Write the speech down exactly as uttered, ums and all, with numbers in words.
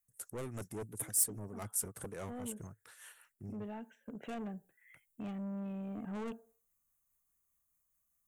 ولا الماديات بتحسنه، بالعكس بتخليه اوحش خالص كمان. مم. بالعكس فعلا. يعني هو